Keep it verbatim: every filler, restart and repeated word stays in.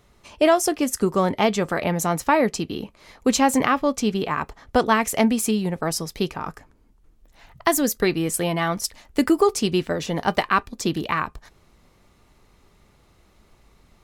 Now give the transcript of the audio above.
It also gives Google an edge over Amazon's Fire T V, which has an Apple T V app but lacks N B C Universal's Peacock. As was previously announced, the Google T V version of the Apple T V app